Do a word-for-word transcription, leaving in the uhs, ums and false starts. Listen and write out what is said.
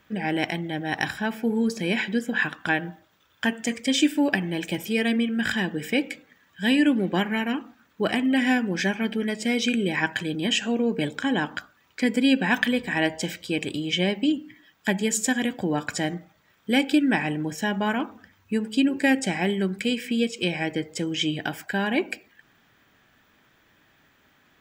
على أن ما أخافه سيحدث حقا. قد تكتشف أن الكثير من مخاوفك غير مبررة وأنها مجرد نتاج لعقل يشعر بالقلق. تدريب عقلك على التفكير الإيجابي قد يستغرق وقتا، لكن مع المثابرة يمكنك تعلم كيفية إعادة توجيه أفكارك